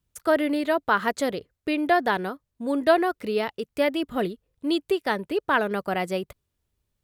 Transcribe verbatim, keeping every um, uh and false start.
ପୁଷ୍କରିଣୀର ପାହାଚରେ ପିଣ୍ଡଦାନ, ମୁଣ୍ଡନ କ୍ରିୟା ଇତ୍ୟାଦି ଭଳି ନୀତିକାନ୍ତି ପାଳନ କରାଯାଇଥାଏ ।